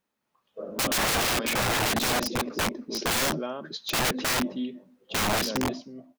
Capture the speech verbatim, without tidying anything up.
Major religions include Islam, Christianity, Judaism,